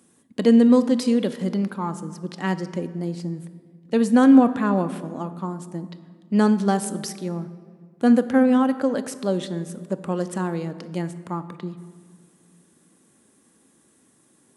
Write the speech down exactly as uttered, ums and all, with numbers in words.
But in the multitude of hidden causes which agitate nations, there is none more powerful or constant, none less obscure, than the periodical explosions of the proletariat against property.